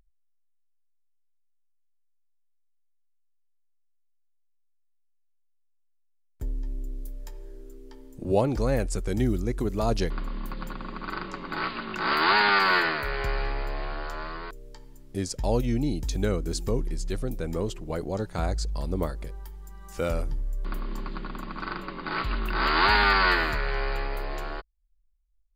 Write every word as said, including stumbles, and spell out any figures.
One glance at the new Liquid Logic is all you need to know this boat is different than most whitewater kayaks on the market. The